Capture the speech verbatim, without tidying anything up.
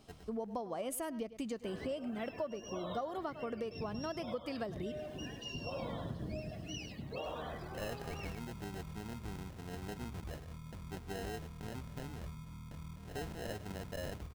ಒಬ್ಬ ವಯಸ್ಸಾದ ವ್ಯಕ್ತಿ ಜೊತೆ ಹೇಗೆ ನಡ್ಕೋಬೇಕು, ಗೌರವ ಕೊಡಬೇಕು ಅನ್ನೋದೇ ಗೊತ್ತಿಲ್ವಲ್ರಿ?